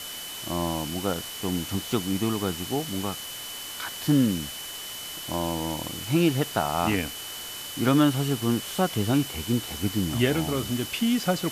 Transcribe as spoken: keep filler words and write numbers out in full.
어, 뭔가 좀 정치적 의도를 가지고 뭔가 같은 어, 행위를 했다. 예. 이러면 사실 그건 수사 대상이 되긴 되거든요. 예를 들어서 이제 피의 사실